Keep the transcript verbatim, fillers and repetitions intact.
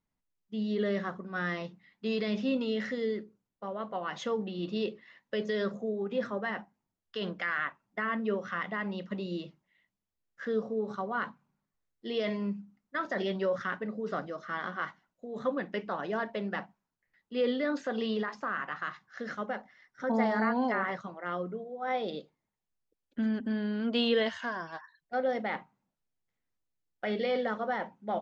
ดีเลยค่ะคุณไมค์ดีในที่นี้คือปอว่าปออะโชคดีที่ไปเจอครูที่เขาแบบเก่งกาจด้านโยคะด้านนี้พอดีคือครูเขาอะเรียนนอกจากเรียนโยคะเป็นครูสอนโยคะแล้วค่ะครูเขาเหมือนไปต่อยอดเป็นแบบเรียนเรื่องสรีรศาสตร์อะค่ะคือเขาแบบเข้าโอใจร่างกา้ยของเราด้วยอืมอืมดีเลยค่ะก็เลยแบบ ไปเล่นแล้วก็แบบบอก